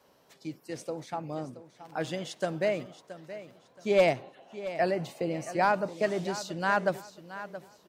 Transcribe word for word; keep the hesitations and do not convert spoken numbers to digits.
que te estão chamando. A gente também, que é, ela é diferenciada porque ela é destinada